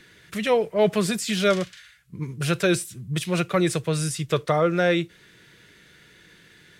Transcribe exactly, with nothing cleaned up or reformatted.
Powiedział o opozycji, że, że to jest być może koniec opozycji totalnej.